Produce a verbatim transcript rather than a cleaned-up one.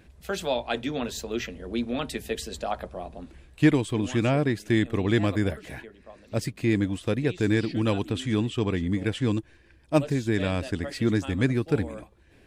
First of all, I do want a solution here. We want to fix this DACA problem. Quiero solucionar este problema de DACA. Así que me gustaría tener una votación sobre inmigración antes de las elecciones de medio término.